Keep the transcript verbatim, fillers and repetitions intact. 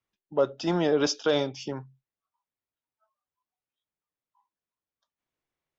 But Timmy restrained him.